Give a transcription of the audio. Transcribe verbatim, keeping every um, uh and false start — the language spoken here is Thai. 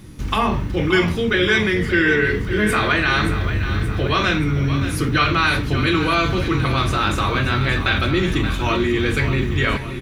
อ๋อผมลืมพูดไปเรื่องนึงคือเรื่องสระว่ายน้ำผมว่ามันสุดยอดมากผมไม่รู้ว่าพวกคุณทำความสะอาดสระว่ายน้ำไงแต่มันไม่มีกลิ่นคลอรีนเลยสักนิดเดียว